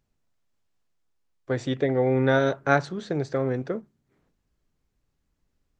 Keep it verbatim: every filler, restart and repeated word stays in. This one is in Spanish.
Pues sí, tengo una Asus en este momento.